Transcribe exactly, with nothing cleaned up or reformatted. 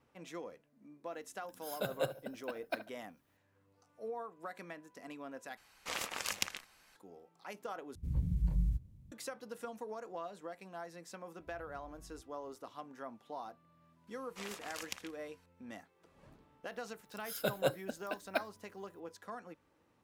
enjoyed, but it's doubtful I'll ever enjoy it again. Or recommend it to anyone that's actually cool. I thought it was... accepted the film for what it was, recognizing some of the better elements as well as the humdrum plot. Your reviews average to a meh. That does it for tonight's film reviews, though, so now let's take a look at what's currently